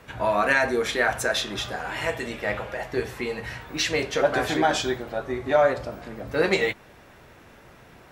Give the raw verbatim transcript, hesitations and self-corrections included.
A rádiós játszási listán a hetedikek, a Petőfin, ismét csak Petőfin másodikok, tehát ja, értem, igen. Tehát mindegy.